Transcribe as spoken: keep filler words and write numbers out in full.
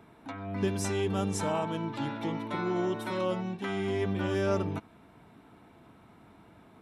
dem Seemann Samen gibt und Brot, von dem er